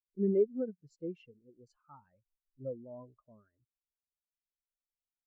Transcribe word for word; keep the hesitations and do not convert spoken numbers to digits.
In the neighborhood of the station it was high, and a long climb.